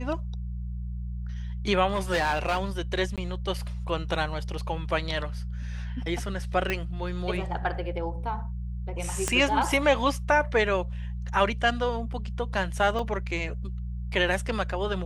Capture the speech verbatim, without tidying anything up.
y vamos de a rounds de tres minutos contra nuestros compañeros. Ahí es un sparring muy, muy... ¿Esa es la parte que te gusta? ¿La que más sí, es, sí me gusta, pero ahorita ando un poquito cansado porque creerás que me acabo de